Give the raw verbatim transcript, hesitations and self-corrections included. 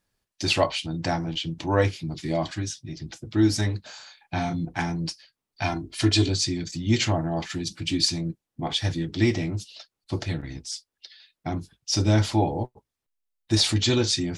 disruption and damage and breaking of the arteries, leading to the bruising, um, and um, fragility of the uterine arteries, producing much heavier bleeding for periods. Um, so therefore, this fragility of